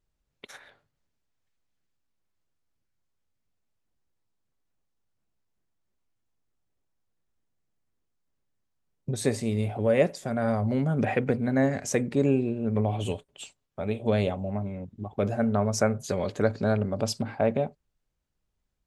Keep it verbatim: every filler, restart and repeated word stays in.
بص يا سيدي، هوايات فأنا عموما بحب إن أنا أسجل ملاحظات. فدي هواية عموما باخدها، إنه مثلا زي ما قلت لك إن أنا لما بسمع حاجة